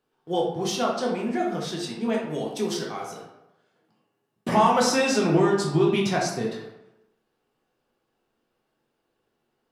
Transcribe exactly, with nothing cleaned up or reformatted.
我不需要证明任何事情，因为我就是儿子。Promises and words will be tested.